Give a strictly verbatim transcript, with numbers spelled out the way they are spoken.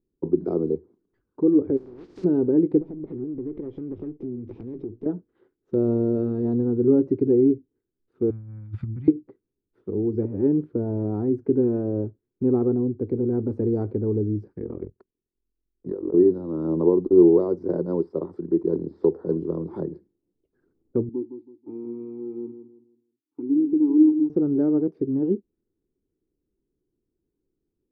طب انت عامل ايه؟ كله حلو. انا بقالي كده حبه حلوين بذاكر عشان دخلت الامتحانات وبتاع. ف يعني انا دلوقتي كده ايه، في في بريك وزهقان، فعايز كده نلعب انا وانت كده لعبه سريعه كده ولذيذه، ايه رايك؟ يلا بينا. انا انا برضو قاعد زهقان اوي الصراحه في البيت، يعني الصبح مش بعمل حاجه. طب بص بص بص آه، خليني كده اقول لك مثلا لعبه جت في دماغي.